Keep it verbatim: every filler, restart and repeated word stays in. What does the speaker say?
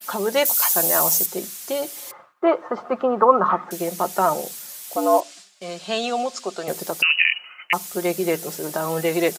株で重ね合わせていって、で最終的にどんな発現パターンをこの変異を持つことによって例えばアップレギュレートするダウンレギュレート